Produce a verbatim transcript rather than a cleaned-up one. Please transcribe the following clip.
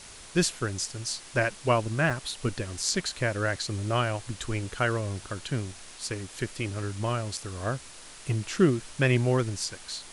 This, for instance, that while the maps put down six cataracts in the Nile between Cairo and Khartoum, say fifteen hundred miles there are, in truth many more than six.